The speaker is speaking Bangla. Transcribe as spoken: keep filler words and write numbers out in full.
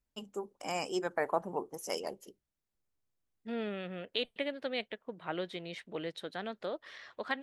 একটু আহ, এই ব্যাপারে কথা বলতে চাই আর কি। হুম হুম, এটা কিন্তু তুমি একটা খুব ভালো জিনিস বলেছো জানো তো। ওখানে